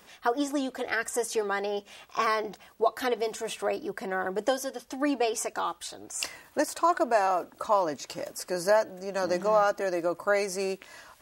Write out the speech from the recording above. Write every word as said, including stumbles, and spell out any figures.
how easily you can access your money, and what kind of interest rate you can earn. But those are the three basic options. Let's talk about college kids, because that, you know, they mm-hmm. go out there, they go crazy.